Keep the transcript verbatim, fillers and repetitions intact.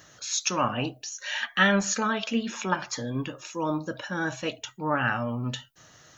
stripes and slightly flattened from the perfect round.